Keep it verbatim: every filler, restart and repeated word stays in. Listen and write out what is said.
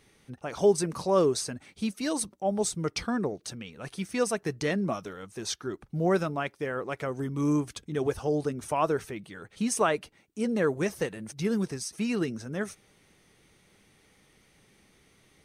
like holds him close, and he feels almost maternal to me. Like he feels like the den mother of this group more than like they're like a removed, you know, withholding father figure. He's like in there with it and dealing with his feelings, and they're